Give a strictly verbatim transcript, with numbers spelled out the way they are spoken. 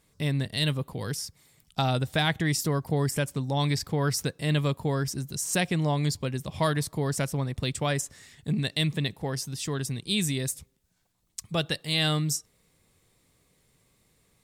and the Innova course. Uh, the factory store course, that's the longest course. The Innova course is the second longest, but is the hardest course. That's the one they play twice. And the Infinite course is the shortest and the easiest. But the A M S,